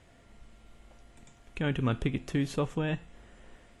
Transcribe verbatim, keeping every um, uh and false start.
Go into my Picket two software,